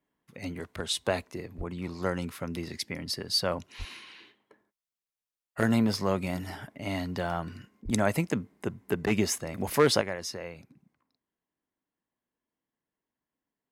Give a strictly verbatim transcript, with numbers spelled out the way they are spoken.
and your perspective? What are you learning from these experiences? So her name is Logan, and um, you know, I think the, the the biggest thing. Well, first I gotta say,